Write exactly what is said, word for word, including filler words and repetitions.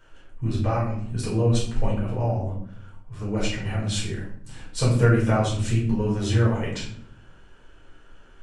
whose bottom is the lowest point of all of the Western Hemisphere, some thirty thousand feet below the zero height.